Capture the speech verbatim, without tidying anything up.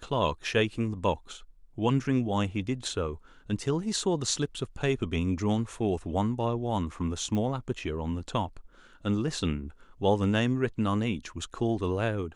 Clark shaking the box, wondering why he did so, until he saw the slips of paper being drawn forth one by one from the small aperture on the top, and listened while the name written on each was called aloud.